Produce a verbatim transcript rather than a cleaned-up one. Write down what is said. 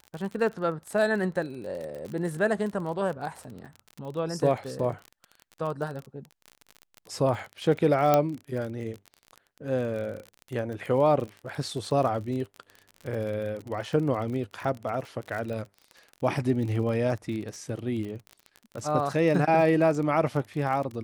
عشان كده تبقى فعلا انت ال- بالنسبه لك انت الموضوع هيبقى احسن، يعني الموضوع اللي انت صح ت- صح تقعد لوحدك وكده. صح. بشكل عام يعني آه يعني الحوار بحسه صار عميق. آه وعشانه عميق حاب أعرفك على واحدة من هواياتي السرية، بس اه بتخيل هاي لازم أعرفك فيها عرض